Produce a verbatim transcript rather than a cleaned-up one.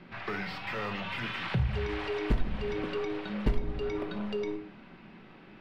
Bass can kick it.